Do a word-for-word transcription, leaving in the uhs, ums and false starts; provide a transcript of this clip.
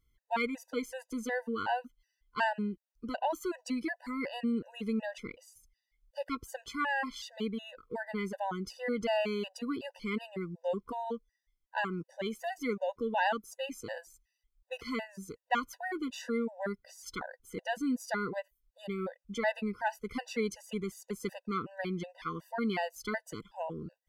why these places deserve love, um, but also do your part in leaving no trace. Pick up some trash, maybe organize a volunteer day, do what you can in your local um, places, your local wild spaces, because that's where the true work starts. It doesn't start with, you know, driving across the country to see this specific mountain range in California. It starts at home.